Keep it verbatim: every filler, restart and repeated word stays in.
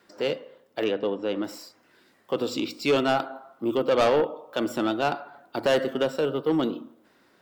てありがとうございます。今年必要な御言葉を神様が与えてくださるとともに、